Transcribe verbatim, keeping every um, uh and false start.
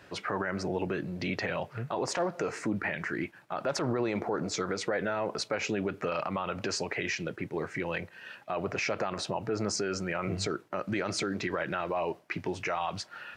those programs a little bit in detail. Mm-hmm. uh, let's start with the food pantry. Uh, that's a really important service right now, especially with the amount of dislocation that people are feeling uh, with the shutdown of small businesses and the, uncer- mm-hmm. uh, the uncertainty right now about people's jobs.